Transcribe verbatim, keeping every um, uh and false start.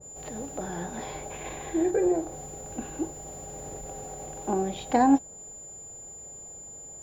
Coba. Iya benar. Oh, sedang